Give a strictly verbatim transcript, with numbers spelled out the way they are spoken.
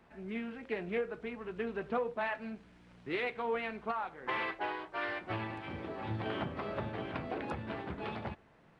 Music, and here are the people to do the toe pattern, the Echo Inn Cloggers.